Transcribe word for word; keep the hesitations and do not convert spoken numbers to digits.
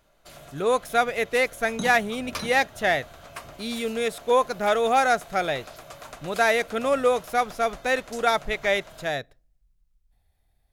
लोकसभ एतेक संज्ञाहीन किएक छथि? ई यूनेस्कोक धरोहर स्थल अछि मुदा एखनो लोकसभ सबतरि कूड़ा फेकैत छथि।